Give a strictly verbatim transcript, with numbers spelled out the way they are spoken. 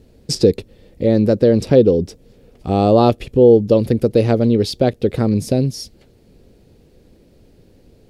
and that they're entitled. Uh, a lot of people don't think that they have any respect or common sense.